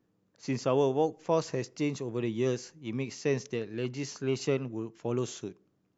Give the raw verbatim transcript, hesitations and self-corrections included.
since our workforce has changed over the years it makes sense that legislation would follow suit